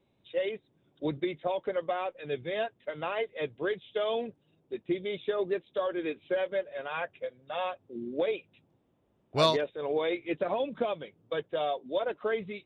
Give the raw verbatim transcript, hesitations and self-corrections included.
Chase would be talking about an event tonight at Bridgestone. The T V show gets started at seven, and I cannot wait. Well, I guess in a way, it's a homecoming. But uh, what a crazy